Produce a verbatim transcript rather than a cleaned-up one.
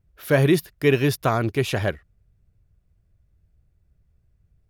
فہرست کرغیزستان کے شہر